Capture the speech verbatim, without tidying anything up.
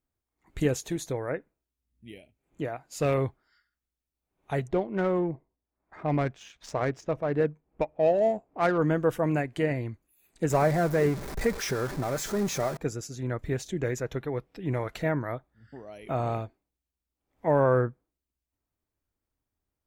P S two still, right? Yeah. Yeah, so I don't know how much side stuff I did, but all I remember from that game is I have a picture, not a screenshot, because this is, you know, P S two days. I took it with, you know, a camera. Right. Uh, or